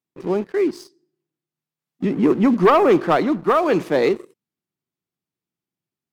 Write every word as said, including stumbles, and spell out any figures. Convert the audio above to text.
will increase. You, you, you'll grow in Christ. You'll grow in faith.